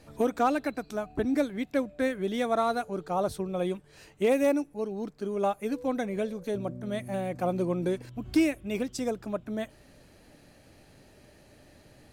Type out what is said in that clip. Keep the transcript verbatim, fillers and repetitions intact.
ஒரு காலகட்டத்தில் பெண்கள் வீட்டை விட்டு வெளியே வராத ஒரு கால சூழ்நிலையும் ஏதேனும் ஒரு ஊர் திருவிழா இது போன்ற நிகழ்ச்சிகளில் மட்டுமே கலந்து கொண்டு முக்கிய நிகழ்ச்சிகளுக்கு மட்டுமே